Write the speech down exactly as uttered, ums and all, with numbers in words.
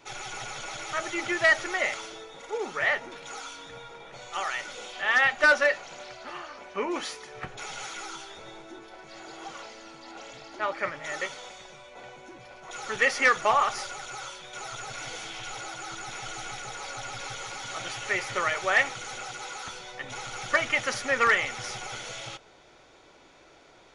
Why would you do that to me? Ooh, red. Alright. That does it. Boost. That'll come in handy. For this here boss. I'll just face the right way. And break it to smithereens.